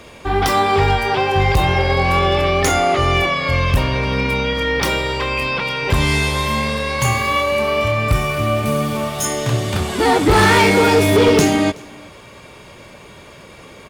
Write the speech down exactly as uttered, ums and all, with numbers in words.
The blind will see.